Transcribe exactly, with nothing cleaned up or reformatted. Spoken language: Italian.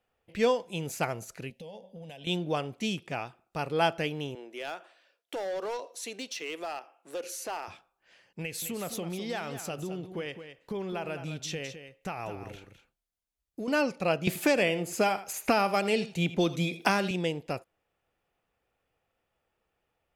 In sanscrito, una lingua antica parlata in India, toro si diceva versà, nessuna, nessuna somiglianza, somiglianza dunque, dunque con la radice taur. Un'altra differenza stava nel tipo di alimentazione.